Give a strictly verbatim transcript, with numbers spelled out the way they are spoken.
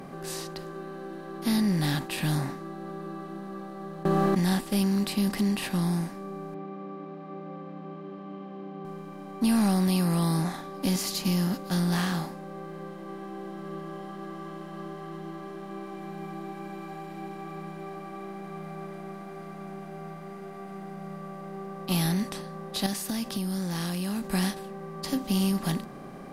relaxed and natural. Nothing to control. Your only role is to allow. And just like you allow your breath to be what